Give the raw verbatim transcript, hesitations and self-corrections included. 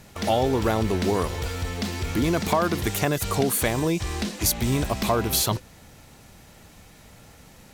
all around the world. Being a part of the Kenneth Cole family is being a part of something.